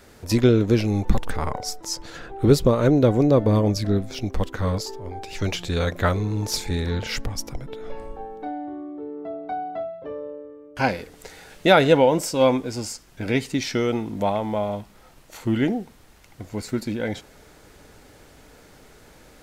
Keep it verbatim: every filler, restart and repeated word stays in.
Seagull Vision Podcasts. Du bist bei einem der wunderbaren Seagull Vision Podcasts und ich wünsche dir ganz viel Spaß damit. Hi. Ja, hier bei uns ähm, ist es richtig schön warmer Frühling. Obwohl es fühlt sich eigentlich